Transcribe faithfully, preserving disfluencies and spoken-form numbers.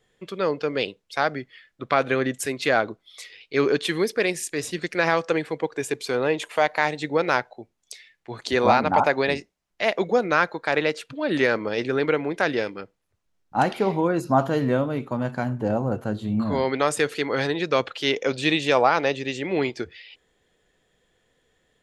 não, também, sabe? Do padrão ali de Santiago. Eu, eu tive uma experiência específica que, na real, também foi um pouco decepcionante, que foi a carne de guanaco. Porque lá na Guanaco. Patagônia. É, o guanaco, cara, ele é tipo uma lhama. Ele lembra muito a lhama. Ai, que horror, eles matam a lhama e come a carne dela, tadinha. Como, nossa, eu fiquei morrendo de dó, porque eu dirigia lá, né? Dirigi muito.